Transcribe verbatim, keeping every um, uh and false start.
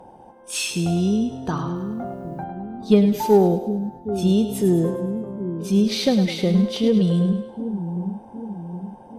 祈祷。因父及子及圣神之名，